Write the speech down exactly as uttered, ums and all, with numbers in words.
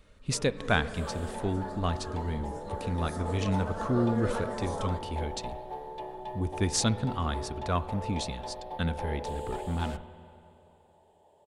He stepped back into the full light of the room, looking like the vision of a cool, reflective Don Quixote, with the sunken eyes of a dark enthusiast and a very deliberate manner.